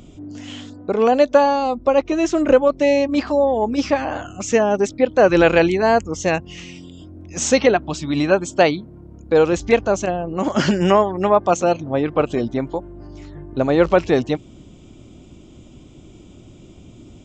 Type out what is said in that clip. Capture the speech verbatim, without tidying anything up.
Pero la neta, ¿para qué des un rebote, mijo o mija? O sea, despierta de la realidad, o sea, sé que la posibilidad está ahí, pero despierta, o sea, no, no, no va a pasar la mayor parte del tiempo. La mayor parte del tiempo